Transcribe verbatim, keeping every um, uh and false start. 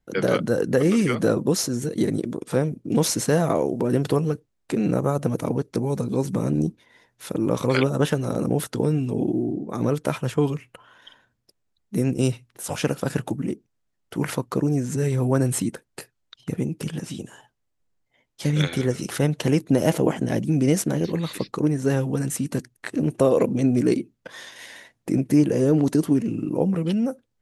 ده ده ده فكر ايه كده. ده؟ بص ازاي يعني، ب- فاهم، نص ساعة وبعدين بتقول لك ان بعد ما اتعودت بعدك غصب عني، فاللي خلاص حلو. بقى يا باشا، انا انا موفت اون وعملت احلى شغل. بعدين ايه، تخش لك في اخر كوبليه تقول فكروني ازاي هو انا نسيتك. يا بنت اللذينة، يا بنتي آه، اللذينة، فاهم، كلتنا قفا واحنا قاعدين بنسمع كده تقول لك فكروني ازاي هو انا نسيتك، انت اقرب مني ليا، تنتهي الايام وتطوي العمر بينا.